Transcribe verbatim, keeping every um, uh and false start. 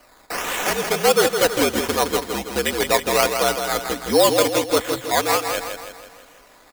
And it's another special edition of the Sleep Clinic with Doctor Aslan answers your medical questions on our net.